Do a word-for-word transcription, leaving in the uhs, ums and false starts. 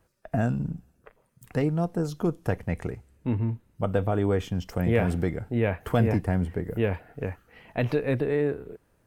and they're not as good technically, mm-hmm. but the valuation is twenty yeah. times bigger. Yeah, twenty yeah. times bigger. Yeah, yeah. And uh, uh,